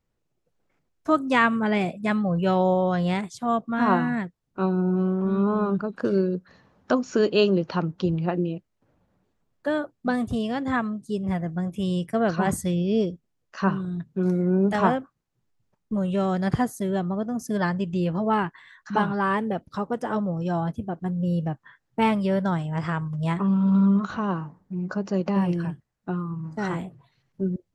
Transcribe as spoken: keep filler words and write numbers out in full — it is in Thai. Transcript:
พวกยำอะไรยำหมูยออย่างเงี้ยชอบมาค่ะกอ๋ออืก็มคือต้องซื้อเองหรือทำกินคะอันเนี่ยก็บางทีก็ทำกินค่ะแต่บางทีก็แบบว่าซื้ค่ะออืค่ะมอืมค่ะแต่ว่าหมูยอนะถ้าซื้ออะมันก็ต้องซื้อร้านดีๆเพราะว่าบางร้าค่ะนแบบเขาก็จะเอาหมูยอที่แบบมันมีแบบแป้งเยอะหน่อยมาทำอย่างเงี้ยอ๋อค่ะอืมเข้าใจได้เอค่ะออ๋อใช่ ค่ะอืม